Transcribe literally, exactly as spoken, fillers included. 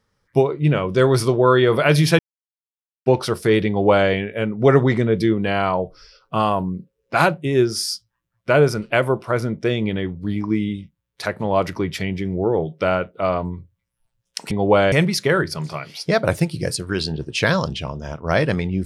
But, you know, there was the worry of, as you said, books are fading away. And what are we going to do now? Um, that is that is an ever-present thing in a really technologically changing world that um, away can be scary sometimes. Yeah, but I think you guys have risen to the challenge on that, right? I mean, you've